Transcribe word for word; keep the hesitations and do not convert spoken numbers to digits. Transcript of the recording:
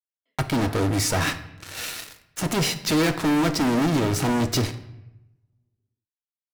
秋の恋草。さて、昼夜くんはちのにじゅうさんにち。